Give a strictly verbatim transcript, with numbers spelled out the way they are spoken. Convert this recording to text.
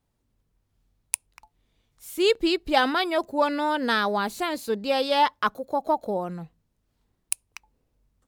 C P P amanyɔkuo no na wɔn ahyɛnsodeɛ yɛ akokɔ kɔkɔɔ no.